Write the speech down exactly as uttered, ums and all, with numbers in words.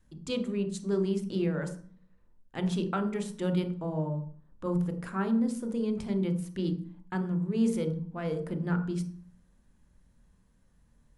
It did reach Lily's ears, and she understood it all, both the kindness of the intended speech and the reason why it could not be